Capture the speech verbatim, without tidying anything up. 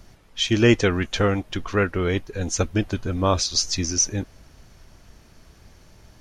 She later returned to graduate and submitted a master's thesis in